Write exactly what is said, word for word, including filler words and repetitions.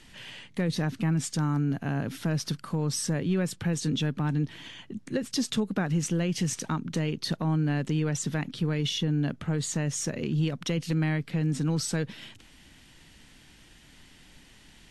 go to Afghanistan uh, first, of course. Uh, U S President Joe Biden, let's just talk about his latest update on uh, the U S evacuation process. Uh, he updated Americans and also